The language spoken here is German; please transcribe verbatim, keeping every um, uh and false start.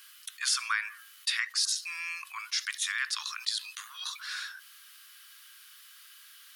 ist in meinen Texten und speziell jetzt auch in diesem Buch